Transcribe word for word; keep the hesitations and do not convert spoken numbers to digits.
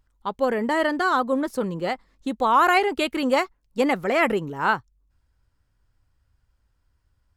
அப்போ ரெண்டாயிரம் தான் ஆகும்னு சொன்னீங்க, இப்போ ஆறாயிரம் கேக்குறீங்க, என்ன விளையாடுறீங்களா?